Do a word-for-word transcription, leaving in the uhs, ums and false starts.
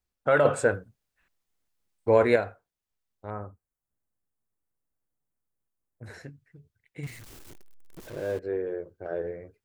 Third option. Gauriya. हाँ। अरे भाई।